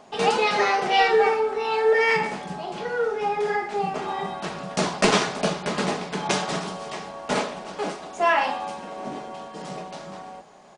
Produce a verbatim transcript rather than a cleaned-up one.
Grandma, Grandma, Grandma. They come, Grandma, Grandma. Sorry.